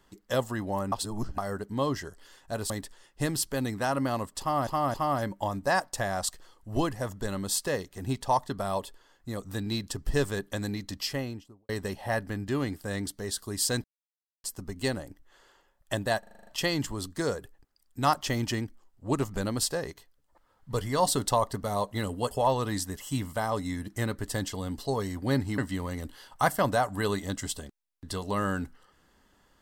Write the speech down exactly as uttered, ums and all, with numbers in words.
everyone hired at Moser. At a point, him spending that amount of time, time on that task would have been a mistake. And he talked about, you know, the need to pivot and the need to change the way they had been doing things basically since the beginning. And that change was good. Not changing would have been a mistake. But he also talked about, you know, what qualities that he valued in a potential employee when he was interviewing. And I found that really interesting to learn